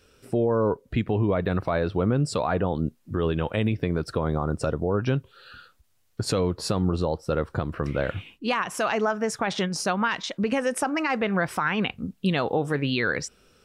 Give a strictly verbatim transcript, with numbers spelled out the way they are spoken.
for people who identify as women. So I don't really know anything that's going on inside of Origin. So some results that have come from there. Yeah. So I love this question so much because it's something I've been refining, you know, over the years.